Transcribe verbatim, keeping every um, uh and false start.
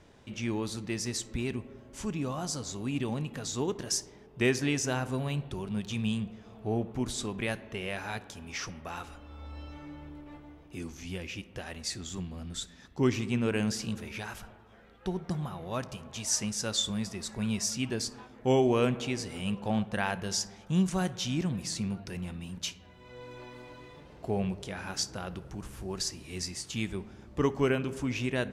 Tedioso desespero, furiosas ou irônicas outras, deslizavam em torno de mim ou por sobre a terra que me chumbava. Eu via agitarem-se os humanos, cuja ignorância invejava, toda uma ordem de sensações desconhecidas ou antes reencontradas invadiram-me simultaneamente. Como que arrastado por força irresistível, procurando fugir a